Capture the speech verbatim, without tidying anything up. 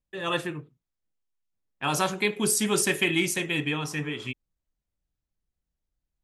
Elas ficam. Elas acham que é impossível ser feliz sem beber uma cervejinha.